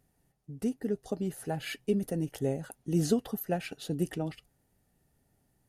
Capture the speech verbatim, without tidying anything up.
Dès que le premier flash émet un éclair, les autres flashs se déclenchent.